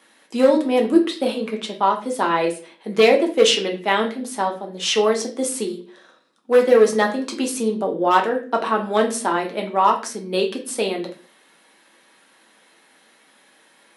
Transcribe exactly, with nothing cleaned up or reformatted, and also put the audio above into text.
The old man whipped the handkerchief off his eyes, and there the fisherman found himself on the shores of the sea, where there was nothing to be seen but water upon one side and rocks and naked sand